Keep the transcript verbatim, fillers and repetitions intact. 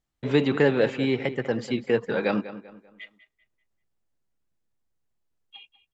فيديو كده بيبقى فيه حتة تمثيل كده بتبقى جامدة.